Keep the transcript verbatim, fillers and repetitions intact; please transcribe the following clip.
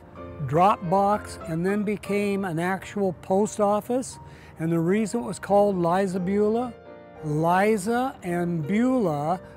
drop box and then became an actual post office. And the reason it was called Liza Beulah, Liza and Beulah